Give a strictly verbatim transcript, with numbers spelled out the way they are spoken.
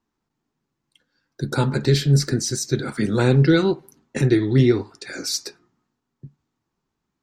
The competitions consisted of a land drill and a reel test.